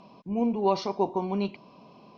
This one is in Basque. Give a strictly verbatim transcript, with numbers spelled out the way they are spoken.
Mundu osoko komunikazioa